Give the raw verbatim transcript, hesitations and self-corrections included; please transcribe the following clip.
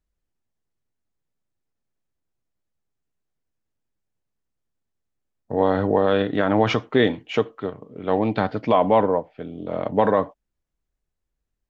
هو هو يعني هو شقين شق. لو انت هتطلع بره في ال- بره